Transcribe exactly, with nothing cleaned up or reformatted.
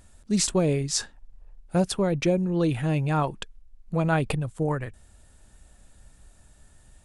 Leastways, that's where I generally hang out when I can afford it.